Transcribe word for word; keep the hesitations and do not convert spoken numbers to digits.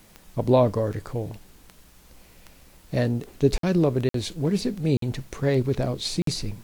a blog article. And the title of it is, What Does It Mean to Pray Without Ceasing?